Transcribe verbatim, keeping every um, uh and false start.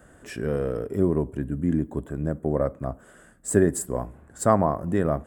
evrov pridobili kot nepovratna sredstva. Sama dela